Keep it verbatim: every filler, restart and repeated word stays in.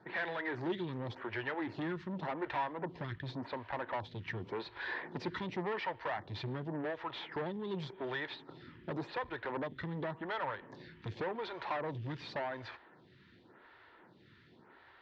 Handling is legal in West Virginia. We hear from time to time of the practice in some Pentecostal churches. It's a controversial practice, and Reverend Wolford's strong religious beliefs are the subject of an upcoming documentary. The film is entitled With Signs